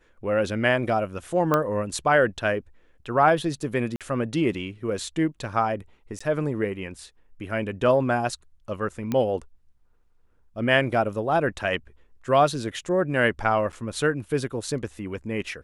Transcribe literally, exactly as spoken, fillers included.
whereas a man-god of the former or inspired type derives his divinity from a deity who has stooped to hide his heavenly radiance behind a dull mask of earthly mold. A man-god of the latter type draws his extraordinary power from a certain physical sympathy with nature.